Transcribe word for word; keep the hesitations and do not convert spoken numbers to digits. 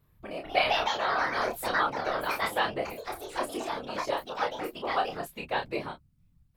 ਆਪਣੇ ਭੈਣਾਂ ਭਰਾਵਾਂ ਨਾਲ ਸਮਾਂ ਬਿਤਾਉਣਾ ਪਸੰਦ ਹੈ। ਅਸੀਂ ਹਮੇਸ਼ਾ ਇਕੱਠੇ ਦੀਵਾਲੀ ਮਸਤੀ ਕਰਦੇ ਹਾਂ।